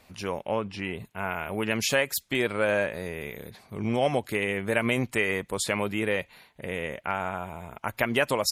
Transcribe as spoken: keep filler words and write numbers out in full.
Oggi a William Shakespeare, eh, un uomo che veramente possiamo dire eh, ha, ha cambiato la